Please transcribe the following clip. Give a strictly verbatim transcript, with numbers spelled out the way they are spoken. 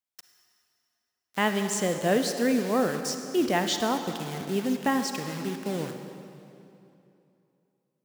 Having said those three words, he dashed off again even faster than before.